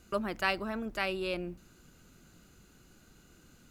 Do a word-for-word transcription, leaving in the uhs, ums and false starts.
ลมหายใจกูให้มึงใจเย็น